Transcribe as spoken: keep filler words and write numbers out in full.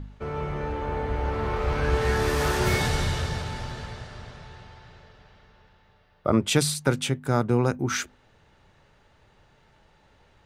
Pan Chester čeká dole už